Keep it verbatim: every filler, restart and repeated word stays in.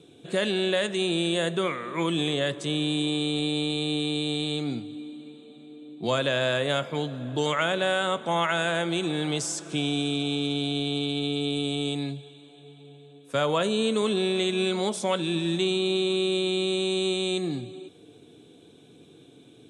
كالذي يدع اليتيم ولا يحض على طعام المسكين فويل للمصلين